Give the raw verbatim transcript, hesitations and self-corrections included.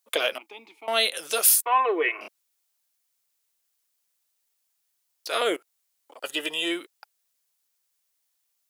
Okay, identify the following. So, I've given you